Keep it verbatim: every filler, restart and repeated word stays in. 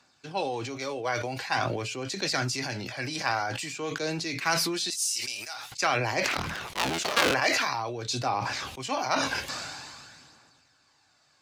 之后我就给我外公看，我说这个相机很很厉害啊，据说跟这卡苏是齐名的，叫徕卡。我说徕卡我知道，我说啊。